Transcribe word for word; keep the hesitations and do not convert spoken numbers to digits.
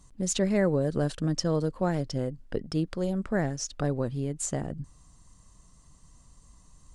Mister Harewood left Matilda quieted, but deeply impressed by what he had said.